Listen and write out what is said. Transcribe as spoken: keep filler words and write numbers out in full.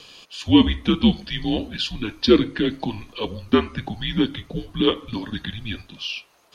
Su hábitat óptimo es una charca con abundante comida que cumpla los requerimientos.